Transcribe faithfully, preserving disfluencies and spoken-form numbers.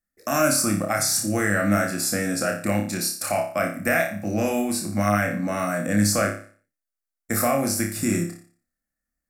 honestly, but I swear I'm not just saying this. I don't just talk. Like, that blows my mind. And it's like, if I was the kid